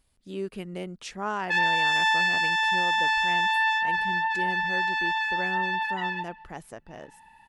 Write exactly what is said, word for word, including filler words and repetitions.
You can then try Mariana for having killed the prince and condemn her to be thrown from the precipice.